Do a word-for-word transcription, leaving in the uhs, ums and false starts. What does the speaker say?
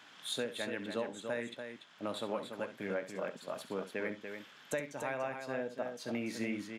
search engine results page, and also what your click-through rate is like, so that's worth doing. Data highlighter, that's an easy